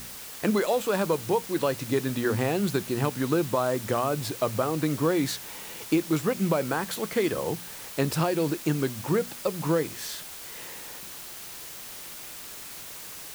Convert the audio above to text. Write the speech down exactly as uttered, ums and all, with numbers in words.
And we also have a book we'd like to get into your hands that can help you live by God's abounding grace. It was written by Max Lucado, entitled In the Grip of Grace.